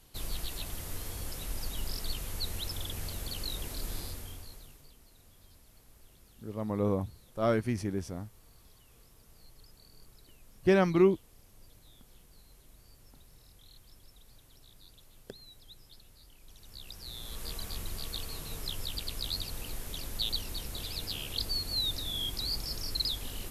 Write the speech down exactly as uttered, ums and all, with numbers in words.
Erramos los dos. Estaba difícil esa. ¿Qué eran Bru?